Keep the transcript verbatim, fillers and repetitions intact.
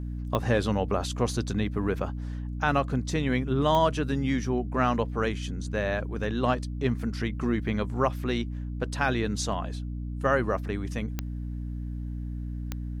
of Kherson Oblast across the Dnieper River and are continuing larger than usual ground operations there with a light infantry grouping of roughly battalion size. Very roughly, we think